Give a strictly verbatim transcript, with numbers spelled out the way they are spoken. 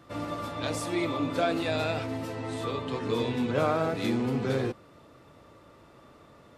Las vi montagna sotto l'ombra di un bel